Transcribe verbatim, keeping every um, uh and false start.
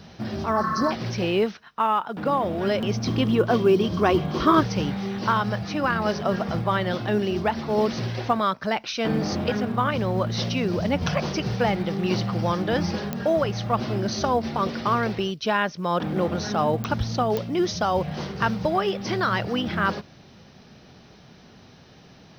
Our objective, our goal is to give you a really great party. Um, two hours of vinyl-only records from our collections. It's a vinyl stew, an eclectic blend of musical wonders, always frothing the soul, funk, R and B, jazz, mod, northern soul, club soul, new soul, and boy, tonight we have